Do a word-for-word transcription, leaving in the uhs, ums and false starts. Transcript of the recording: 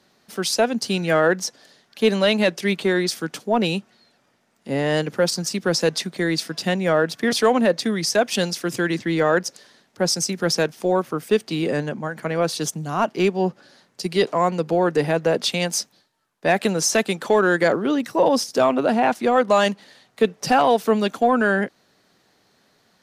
for seventeen yards. Caden Lang had three carries for twenty. And Preston Seapress had two carries for ten yards. Pierce Roman had two receptions for thirty-three yards. Preston Seapress had four for fifty. And Martin County West just not able to get on the board. They had that chance back in the second quarter. Got really close down to the half-yard line. Could tell from the corner